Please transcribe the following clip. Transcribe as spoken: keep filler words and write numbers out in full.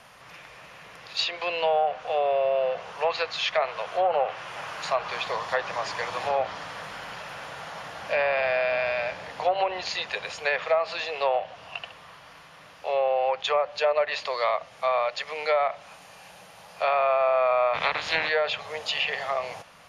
新聞の論説主幹の大野さんという人が書いてますけれども、えー、拷問についてですね、フランス人のジャーナリストがあ自分があアルジェリア植民地批判